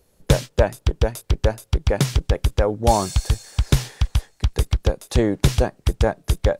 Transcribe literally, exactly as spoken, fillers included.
One, two, two,